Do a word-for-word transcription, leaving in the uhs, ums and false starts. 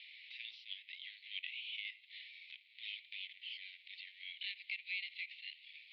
sign that you're going to hit the rock bottom water with your boat. I have a good way to fix it.